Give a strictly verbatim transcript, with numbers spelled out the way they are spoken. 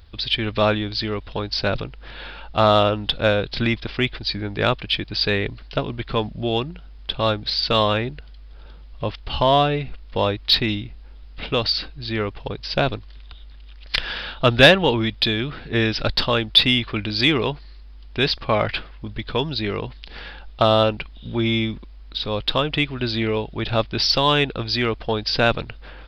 substitute a value of zero point seven, and uh, to leave the frequency and the amplitude the same, that would become one times sine of pi by t plus zero point seven. And then what we'd do is at time t equal to zero, this part would become zero, and we so at time t equal to zero we'd have the sine of zero point seven,